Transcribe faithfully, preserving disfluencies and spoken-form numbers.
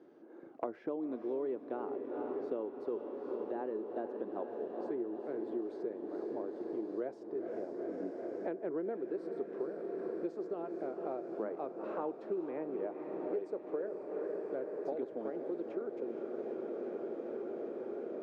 are showing the glory of God. So, so that is that's been helpful. So, you, as you were saying, Mark, you rest in Him, mm-hmm. and and remember, this is a prayer. This is not a, a, right. a how-to manual. Yeah. It's a prayer that Paul is praying for the church, and